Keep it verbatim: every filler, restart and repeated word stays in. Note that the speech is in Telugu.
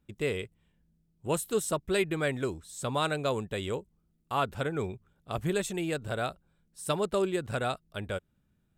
అయితే వస్తు సప్లయ్ డిమాండ్లు సమానంగా ఉంటాయో ఆ ధరను అభిలషణీయ ధర, సమతౌల్య ధర అంటారు.